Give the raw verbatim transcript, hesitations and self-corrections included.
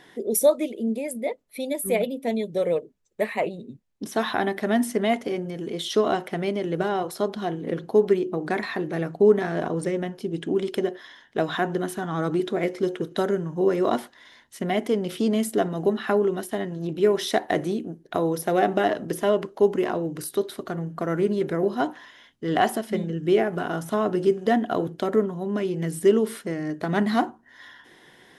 قصاد الانجاز ده في ناس يا مم. عيني تانية اتضررت. ده حقيقي. صح، انا كمان سمعت ان ال- الشقة كمان اللي بقى قصادها ال- الكوبري او جرح البلكونة، او زي ما انتي بتقولي كده، لو حد مثلا عربيته عطلت واضطر ان هو يقف. سمعت ان في ناس لما جم حاولوا مثلا يبيعوا الشقة دي، او سواء بقى بسبب الكوبري او بالصدفة كانوا مقررين يبيعوها، للأسف ان مم. البيع بقى صعب جدا، او اضطروا ان هم ينزلوا في تمنها.